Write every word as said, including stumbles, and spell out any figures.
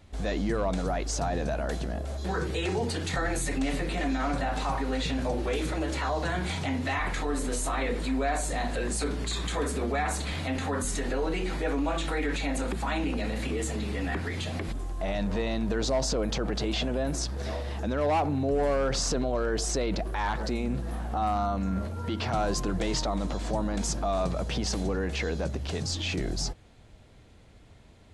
that you're on the right side of that argument. We're able to turn a significant amount of that population away from the Taliban and back towards the side of U S, and, uh, so t- towards the West and towards stability. We have a much greater chance of finding him if he is indeed in that region. And then there's also interpretation events, and they're a lot more similar, say, to acting, um, because they're based on the performance of a piece of literature that the kids choose.